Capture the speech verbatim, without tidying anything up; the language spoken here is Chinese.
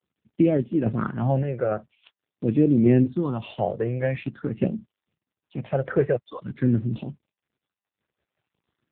第二季的话，然后那个我觉得里面做的好的应该是特效，就它的特效做的真的很好。